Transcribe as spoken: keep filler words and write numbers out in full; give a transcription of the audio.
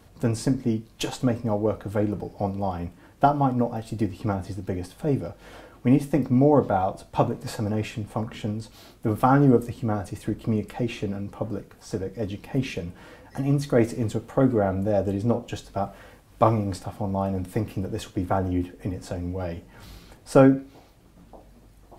than simply just making our work available online. That might not actually do the humanities the biggest favour. We need to think more about public dissemination functions, the value of the humanities through communication and public civic education, and integrate it into a programme there that is not just about bunging stuff online and thinking that this will be valued in its own way. So